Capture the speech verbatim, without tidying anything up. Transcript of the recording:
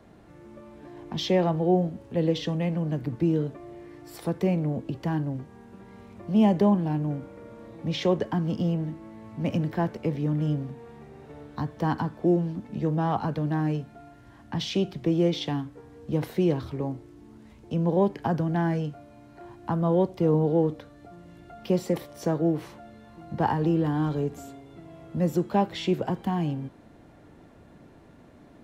אשר אמרו ללשוננו נגביר, שפתנו איתנו. מי אדון לנו, משוד עניים, מענקת אביונים. עתה אקום, יאמר אדוני, אשית בישע, יפיח לו. אמרות אדוני, אמרות טהורות, כסף צרוף, בעלי לארץ, מזוקק שבעתיים.